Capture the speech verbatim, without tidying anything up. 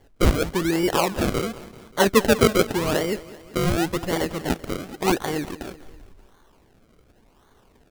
is the main album. Architecture of Life, the Botanical Depot on IMDb.